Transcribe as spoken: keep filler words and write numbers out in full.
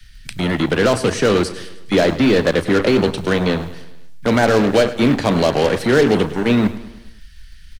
community, but it also shows the idea that if you're able to bring in, no matter what income level, if you're able to bring